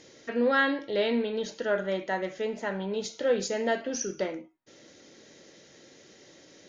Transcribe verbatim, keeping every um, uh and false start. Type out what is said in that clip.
Gobernuan lehen ministrorde eta defentsa ministro izendatu zuten.